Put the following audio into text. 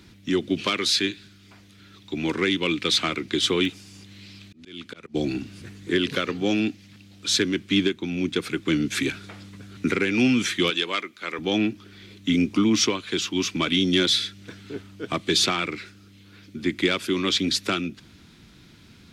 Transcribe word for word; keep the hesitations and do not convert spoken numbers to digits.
y ocuparse, como rey Baltasar que soy, del carbón. El carbón se me pide con mucha frecuencia. Renuncio a llevar carbón incluso a Jesús Mariñas, a pesar de que hace unos instantes